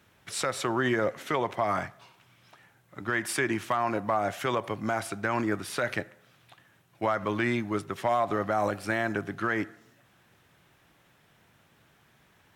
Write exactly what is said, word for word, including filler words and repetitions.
Caesarea Philippi, a great city founded by Philip of Macedonia the Second, who I believe was the father of Alexander the Great.